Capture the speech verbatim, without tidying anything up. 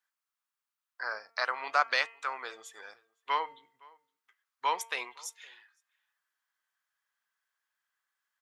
É, era um mundo abertão mesmo, assim, né? Bom, bons tempos.